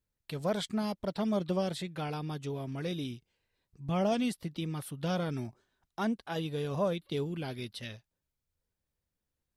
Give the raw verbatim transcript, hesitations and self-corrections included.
કે વર્ષના પ્રથમ અર્ધવાર્ષિક ગાળામાં જોવા મળેલી ભાડાની સ્થિતિમાં સુધારાનો અંત આવી ગયો હોય તેવું લાગે છે.